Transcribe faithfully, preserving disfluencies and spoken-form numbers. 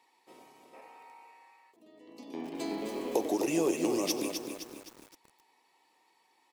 Ocurrió en un hospital.